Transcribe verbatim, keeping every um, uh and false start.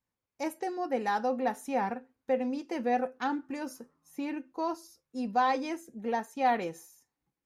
Este modelado glaciar permite ver amplios circos y valles glaciares.